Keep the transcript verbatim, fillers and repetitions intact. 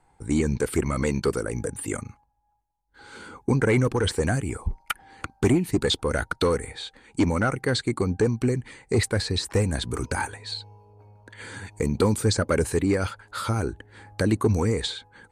diente firmamento de la invención. Un reino por escenario, príncipes por actores y monarcas que contemplen estas escenas brutales. Entonces aparecería Hal tal y como es,